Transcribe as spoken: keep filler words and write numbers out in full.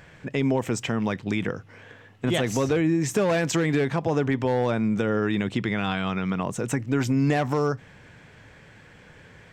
amorphous term like leader. And it's yes. like, well, they're still answering to a couple other people and they're, you know, keeping an eye on him and all that. It's like there's never